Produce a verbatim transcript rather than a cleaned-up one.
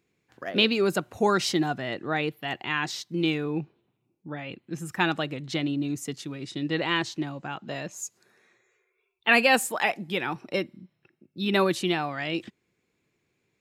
Right. Maybe it was a portion of it, right, that Ash knew, right? This is kind of like a Jenny knew situation. Did Ash know about this? And I guess, you know, it. you know what you know, right?